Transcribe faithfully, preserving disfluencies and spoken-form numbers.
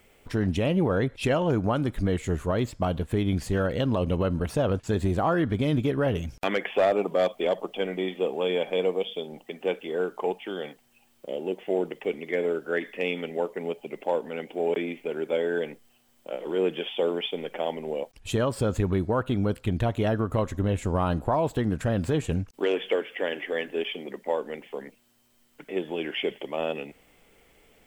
In January, Shell, who won the commissioner's race by defeating Sierra Enlow November seventh, says he's already beginning to get ready. I'm excited about the opportunities that lay ahead of us in Kentucky agriculture, and uh, look forward to putting together a great team and working with the department employees that are there and uh, really just servicing the Commonwealth. Shell says he'll be working with Kentucky Agriculture Commissioner Ryan Quarles during the transition. Really starts trying to transition the department from his leadership to mine, and